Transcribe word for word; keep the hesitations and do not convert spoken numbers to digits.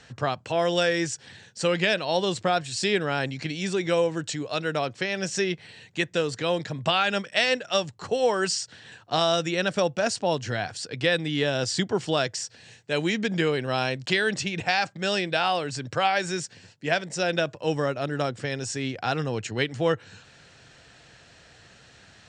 prop parlays. So again, all those props you're seeing, Ryan, you can easily go over to Underdog Fantasy, get those going, combine them, and of course, uh, the N F L best ball drafts. Again, the uh, super flex that we've been doing, Ryan, guaranteed half million dollars in prizes. If you haven't signed up over at Underdog Fantasy, I don't know what you're waiting for.